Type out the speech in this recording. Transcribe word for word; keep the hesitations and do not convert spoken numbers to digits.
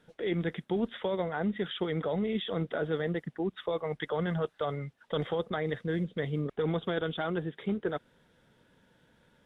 eben der Geburtsvorgang an sich schon im Gang ist und also wenn der Geburtsvorgang begonnen hat, dann, dann fährt man eigentlich nirgends mehr hin. Da muss man ja dann schauen, dass das Kind dann